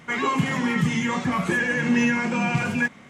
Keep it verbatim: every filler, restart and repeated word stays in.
I come here with your cafe, me and God.